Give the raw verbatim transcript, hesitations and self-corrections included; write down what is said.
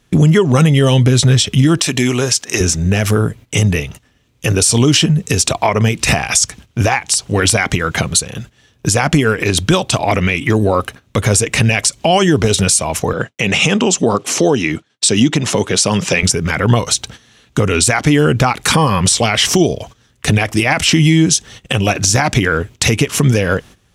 When you're running your own business, your to-do list is never ending. And the solution is to automate tasks. That's where Zapier comes in. Zapier is built to automate your work because it connects all your business software and handles work for you so you can focus on things that matter most. Go to zapier.com slash fool. Connect the apps you use and let Zapier take it from there.